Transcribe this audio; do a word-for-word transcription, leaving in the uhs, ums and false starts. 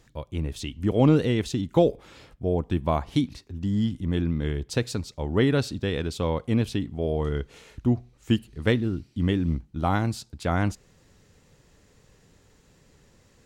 og N F C. Vi rundede A F C i går, hvor det var helt lige imellem øh, Texans og Raiders. I dag er det så N F C, hvor øh, du fik valget imellem Lions og Giants.